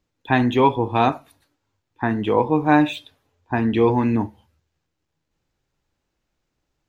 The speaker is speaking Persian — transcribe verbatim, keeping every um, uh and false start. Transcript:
پنجاه و هفت، پنجاه و هشت، پنجاه و نه.